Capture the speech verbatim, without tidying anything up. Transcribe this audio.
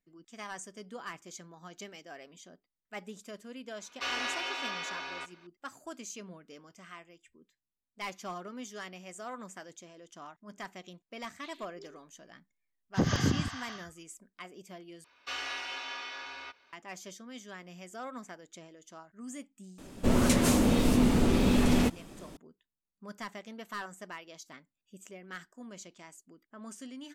بود که توسط دو ارتش مهاجم اداره میشد و دیکتاتوری داشت که عروسک خیمه شب‌بازی بود و خودش یه مرده متحرک بود. در چهارم ژوئن هزار و نهصد و چهل و چهار متفقین بالاخره وارد روم شدند و فاشیسم و نازیسم از ایتالیا. در ششم ژوئن هزار و نهصد و چهل و چهار روز دی نپتون بود. متفقین به فرانسه برگشتند. هیتلر محکوم به شکست بود و موسولینی